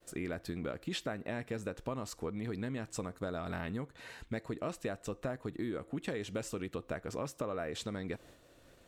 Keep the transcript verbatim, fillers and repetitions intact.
az életünkbe. A kislány elkezdett panaszkodni, hogy nem játszanak vele a lányok, meg hogy azt játszották, hogy ő a kutya, és beszorították az asztal alá, és nem engedték